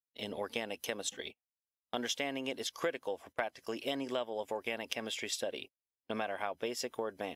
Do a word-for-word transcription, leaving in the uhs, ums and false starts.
in organic chemistry. Understanding it is critical for practically any level of organic chemistry study, no matter how basic or advanced.